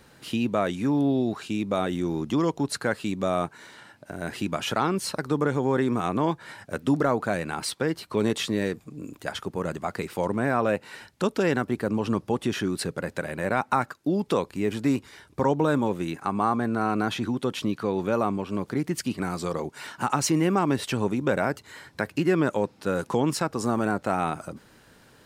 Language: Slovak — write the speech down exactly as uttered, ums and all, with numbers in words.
Chýbajú, chýbajú Ďuro Kucka, chýba, chýba Šranc, ak dobre hovorím, áno. Dúbravka je naspäť, konečne, ťažko povedať v akej forme, ale toto je napríklad možno potešujúce pre trénera. Ak útok je vždy problémový a máme na našich útočníkov veľa možno kritických názorov a asi nemáme z čoho vyberať, tak ideme od konca, to znamená tá